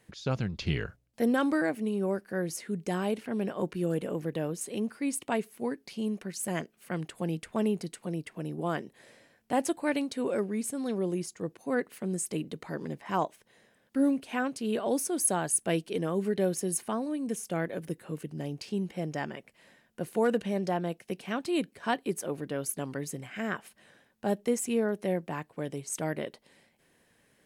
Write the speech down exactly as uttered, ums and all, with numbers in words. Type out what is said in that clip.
Southern Tier. The number of New Yorkers who died from an opioid overdose increased by fourteen percent from twenty twenty to twenty twenty-one. That's according to a recently released report from the State Department of Health. Broome County also saw a spike in overdoses following the start of the covid nineteen pandemic. Before the pandemic, the county had cut its overdose numbers in half, but this year they're back where they started.